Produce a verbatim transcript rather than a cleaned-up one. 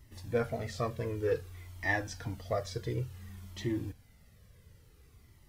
It's definitely something that adds complexity to